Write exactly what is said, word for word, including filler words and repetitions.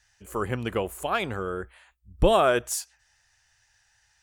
for him to go find her, but